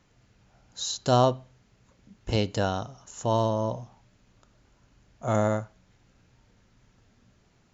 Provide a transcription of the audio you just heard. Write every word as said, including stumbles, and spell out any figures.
Stop beta for a